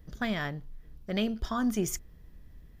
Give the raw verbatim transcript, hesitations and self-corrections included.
plan, the name Ponzi scheme